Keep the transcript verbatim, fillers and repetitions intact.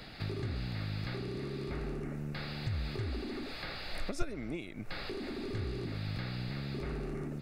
What does that even mean?